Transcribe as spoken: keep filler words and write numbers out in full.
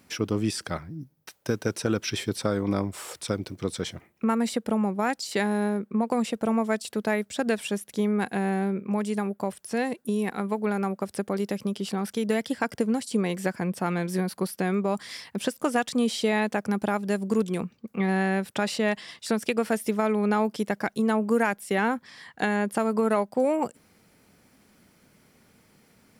środowiska. Te, te cele przyświecają nam w całym tym procesie. Mamy się promować. E, mogą się promować tutaj przede wszystkim e, młodzi naukowcy i w ogóle naukowcy Politechniki Śląskiej. Do jakich aktywności my ich zachęcamy w związku z tym? Bo wszystko zacznie się tak naprawdę w grudniu. E, w czasie Śląskiego Festiwalu Nauki taka inauguracja e, całego roku.